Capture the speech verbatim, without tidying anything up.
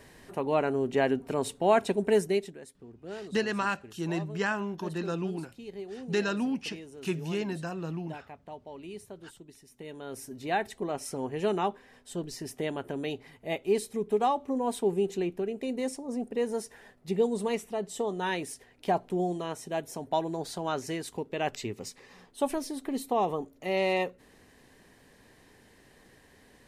Agora no Diário do Transporte, con presidente do S P Urbano, delle macchie nel bianco della luna, della luce che viene dalla luna. Da capital paulista, dos subsistemas de articulação regional, subsistema também é, estrutural, para o nosso ouvinte leitor entender, são as empresas, digamos, mais tradicionais que atuam na cidade de São Paulo, não são as ex-cooperativas. Senhor Francisco Cristóvão, é...